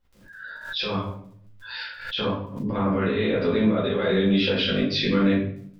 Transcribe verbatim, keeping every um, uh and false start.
চ চ বাবারে, এতদিন বাদে বাইরে নিঃশ্বাসটা নিচ্ছি, মানে